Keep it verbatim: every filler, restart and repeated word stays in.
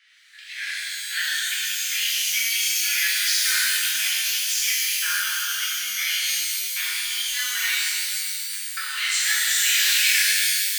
Coincidence?